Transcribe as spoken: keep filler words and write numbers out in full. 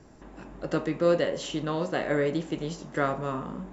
the people that she knows like already finish the drama